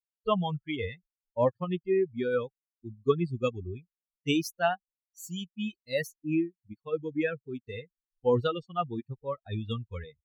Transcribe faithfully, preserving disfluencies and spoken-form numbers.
বিত্তমন্ত্ৰীয়ে অৰ্থনীতিৰ ব্যয়ক উদগনি যোগাবলৈ তেইশটা চি পি এছ ইৰ বিষয়ববীয়াৰ সৈতে পৰ্যালোচনা বৈঠকৰ আয়োজন কৰে।